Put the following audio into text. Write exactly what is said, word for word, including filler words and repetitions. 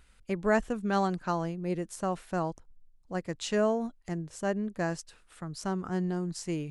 A breath of melancholy made itself felt, like a chill and sudden gust from some unknown sea.